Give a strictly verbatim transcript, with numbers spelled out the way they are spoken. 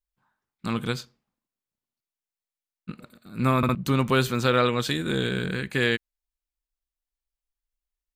¿No lo crees? No, no, tú no puedes pensar algo así de que